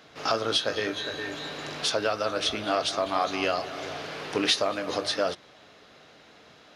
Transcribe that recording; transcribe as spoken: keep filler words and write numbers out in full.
हज़रत साहेब सजादा नशीन आस्ताना आलिया पुलिस्तान बहुत से